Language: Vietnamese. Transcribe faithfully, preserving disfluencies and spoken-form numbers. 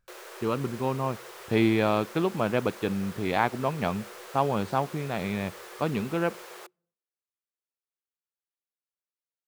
Chiều anh Bình Gôn thôi. Thì, ờ, cái lúc mà ra bịch trình thì ai cũng đón nhận, xong rồi sau khi này nè, có những cái rap